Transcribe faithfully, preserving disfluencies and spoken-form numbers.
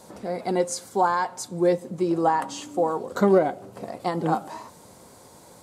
Okay, and it's flat with the latch forward. Correct. Okay, and up.